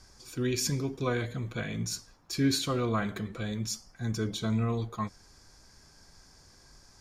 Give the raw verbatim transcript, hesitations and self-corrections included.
three single-player campaigns, two storyline campaigns, and a general conquest.